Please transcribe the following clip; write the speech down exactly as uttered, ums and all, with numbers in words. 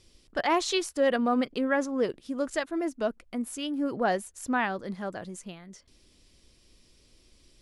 But as she stood a moment irresolute, he looked up from his book, and seeing who it was, smiled and held out his hand.